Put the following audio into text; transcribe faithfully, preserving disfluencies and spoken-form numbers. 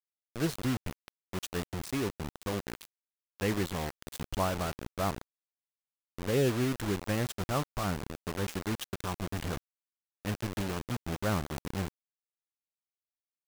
This duty, which they concealed from the soldiers, they resolved to supply by themselves. They agreed to advance without firing until they should reach the top of the hill, and to be on equal ground with the enemy.